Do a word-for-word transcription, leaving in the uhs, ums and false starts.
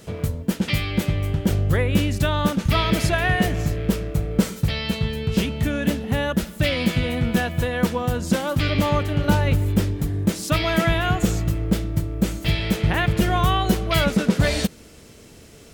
Raised on promises, she couldn't help thinking that there was a little more to life somewhere else. After all, it was a great